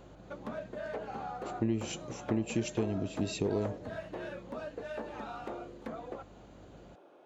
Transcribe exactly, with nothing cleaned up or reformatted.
Включи, включи что-нибудь веселое.